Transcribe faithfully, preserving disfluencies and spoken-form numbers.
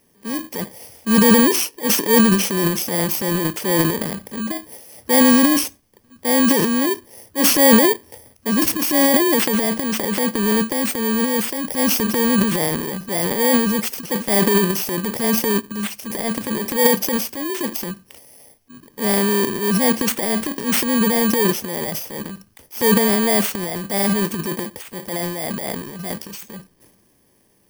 büyük de giderimiz öyle düşünülmüş yani sevgili teoriler hakkında. Yani yürümüş bence iyi ve şöyle hiçbir şey öğrenmese zaten mesela özellikle yemekten sonra yürüyorsan kan şekerini düzenliyor. Yani öyle küçükle faydalı bir şey. Bu kan şekerini artık ötürerek çalıştığımız için yani herkes de artık insülin direnci oluşmaya başladı. Şeyden anlarsın yani daha hızlı gıda kısmı falan verdi herkes de.